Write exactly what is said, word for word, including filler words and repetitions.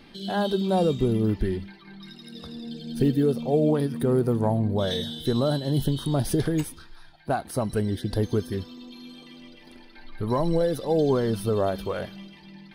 And another blue rupee. See, viewers always go the wrong way. If you learn anything from my series, that's something you should take with you. The wrong way is always the right way.